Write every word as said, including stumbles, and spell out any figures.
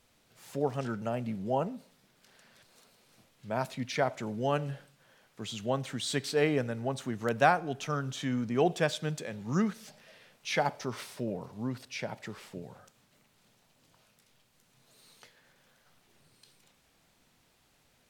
four ninety-one. Matthew chapter one, verses one through six a, and then once we've read that, we'll turn to the Old Testament and Ruth chapter four. Ruth chapter four.